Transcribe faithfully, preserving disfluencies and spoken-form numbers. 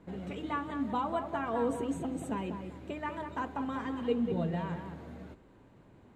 Kailangan bawat tao sa isang side, kailangan tatamaan nila yung bola.